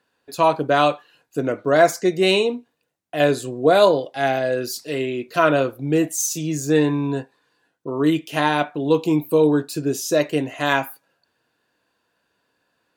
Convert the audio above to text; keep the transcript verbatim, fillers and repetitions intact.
talk about the Nebraska game as well as a kind of mid-season recap, looking forward to the second half.